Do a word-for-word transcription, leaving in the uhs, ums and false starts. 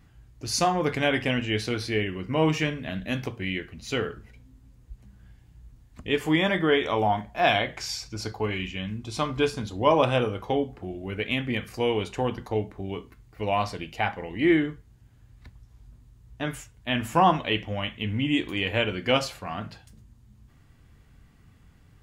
The sum of the kinetic energy associated with motion and enthalpy are conserved. If we integrate along x, this equation, to some distance well ahead of the cold pool, where the ambient flow is toward the cold pool at velocity capital U, and, and from a point immediately ahead of the gust front,